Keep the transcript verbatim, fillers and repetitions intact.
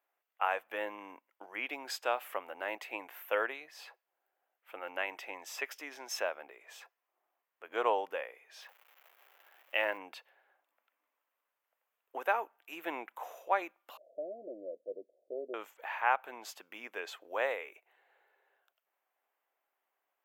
I've been reading stuff from the nineteen thirties, from the nineteen sixties and seventies, the good old days. And without even quite planning it, but it sort of happens to be this way,